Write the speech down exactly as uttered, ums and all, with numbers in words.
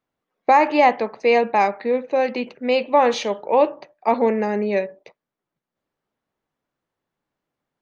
Vágjátok félbe a külföldit, még van sok ott, ahonnan jött.